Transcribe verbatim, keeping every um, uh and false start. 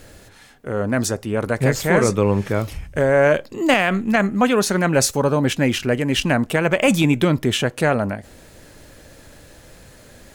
nemzeti érdekekhez. Ez forradalom kell. Nem, nem, Magyarországon nem lesz forradalom, és ne is legyen, és nem kell, ebbe egyéni döntések kellenek.